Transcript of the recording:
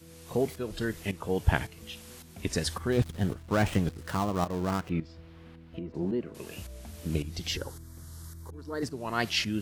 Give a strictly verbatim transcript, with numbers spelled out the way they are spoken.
Cold filtered and cold packaged. It's as crisp and refreshing as the Colorado Rockies. It is literally made to chill. Coors Light is the one I choose